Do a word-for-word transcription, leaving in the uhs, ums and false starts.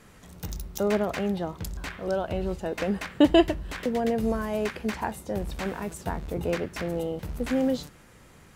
A little angel. A little angel token. One of my contestants from X Factor gave it to me. His name is